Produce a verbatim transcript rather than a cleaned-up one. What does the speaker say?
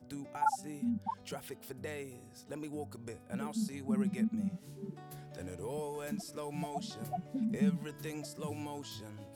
do I see traffic for days? Let me walk a bit and I'll see where it get me. Then it all went slow motion, everything slow motion.